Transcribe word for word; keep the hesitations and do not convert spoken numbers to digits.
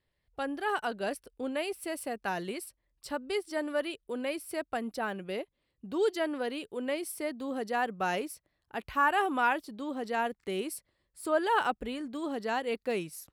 पन्द्रह अगस्त उन्नैस सए सैंतालिस, छब्बीस जनवरी उन्नैस सए पनचानबे, दू जनवरी उन्नैस सए दू हजार बाइस, अठारह मार्च दू हजार तेइस, सोलह अप्रिल दू हजार एकैस।